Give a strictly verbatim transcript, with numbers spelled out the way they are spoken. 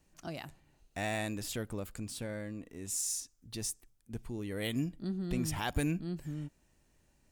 Oh, yeah. And the circle of concern is just the pool you're in. Mm-hmm. Things happen. Mm-hmm.